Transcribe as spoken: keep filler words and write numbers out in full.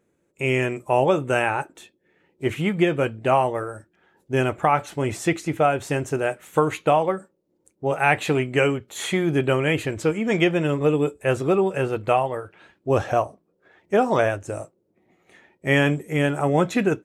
and all of that, if you give a dollar, then approximately sixty-five cents of that first dollar will actually go to the donation. So even giving a little, as little as a dollar will help. It all adds up. And, and I want you to